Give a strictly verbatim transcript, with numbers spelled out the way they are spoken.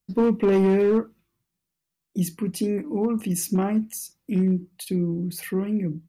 The football player is putting all his might into throwing a